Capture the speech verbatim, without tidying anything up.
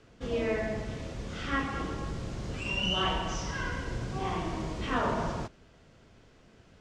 Here, happy and light and powerful.